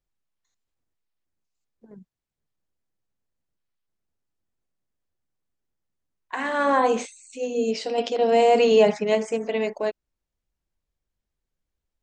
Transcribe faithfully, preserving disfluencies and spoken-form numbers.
Ay, sí, yo la quiero ver y al final siempre me cuelga.